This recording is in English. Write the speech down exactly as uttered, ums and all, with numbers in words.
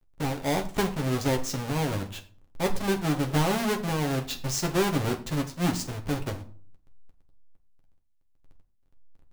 while all thinking results in knowledge, ultimately the value of knowledge is subordinate to its use in thinking.